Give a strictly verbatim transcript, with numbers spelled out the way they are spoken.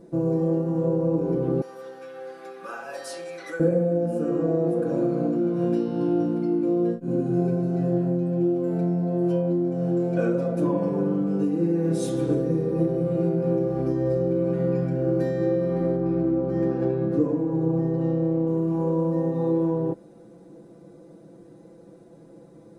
Mighty breath of God, upon this place, Lord.